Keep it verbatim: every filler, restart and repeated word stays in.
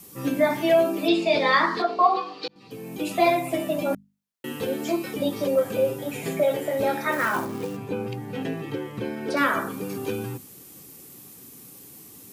Desafio Triceratopo. Espero que vocês tenham gostado. Clique em gostei e se inscreva no meu canal. Tchau!